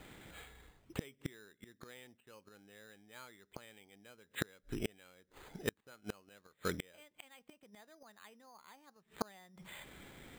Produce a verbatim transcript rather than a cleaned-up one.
take your, your grandchildren there, and now you're planning another trip. You know, it's it's something they'll never forget. And, and I think another one, I know I have a friend